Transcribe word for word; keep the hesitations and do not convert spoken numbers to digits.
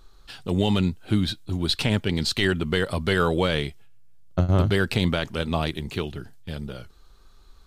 The woman who's, who was camping and scared the bear, a bear away, uh-huh. the bear came back that night and killed her. And uh,